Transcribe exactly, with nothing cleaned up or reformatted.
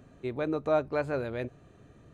y bueno, toda clase de eventos.